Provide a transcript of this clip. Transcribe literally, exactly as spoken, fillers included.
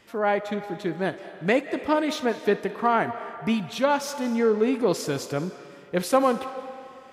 for eye, tooth for tooth. Man, make the punishment fit the crime. Be just in your legal system. If someone